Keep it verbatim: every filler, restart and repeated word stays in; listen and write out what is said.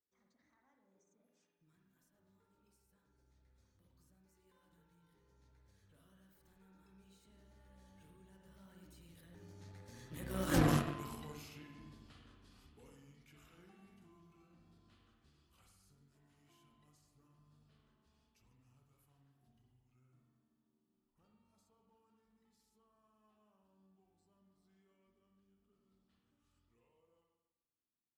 همچه خبری نیستش. من عصبانی نیستم، بغضم زیاده میره، راه رفتنم همیشه رو لبه های تیغه، نگاه به خورشید با این که خیلی دوره، خسته نمیشم اصلا چون هدفم حضوره. من عصبانی نیستم، بغضم زیاده میره، راه